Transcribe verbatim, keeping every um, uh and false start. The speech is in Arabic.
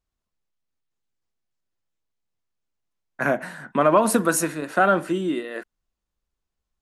ما انا بوصف، بس في فعلا في